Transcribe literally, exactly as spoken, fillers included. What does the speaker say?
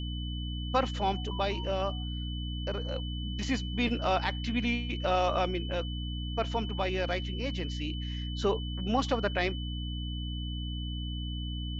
performed by uh, uh, this has been uh, actively uh, I mean uh, performed by a writing agency. So most of the time